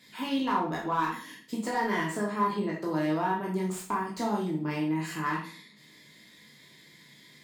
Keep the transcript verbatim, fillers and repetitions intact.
ให้เราแบบว่าพิจารณาเสื้อผ้าทีละตัวเลยว่ามันยังสปาร์คจอยอยู่ไหมนะคะ